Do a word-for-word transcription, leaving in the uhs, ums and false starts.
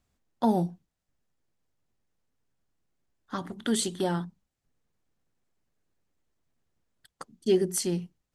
어. 아, 복도식이야. 그치, 그치.